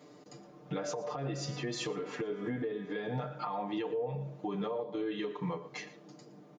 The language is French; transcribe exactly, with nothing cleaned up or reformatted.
La centrale est située sur le fleuve Luleälven, à environ au nord de Jokkmokk.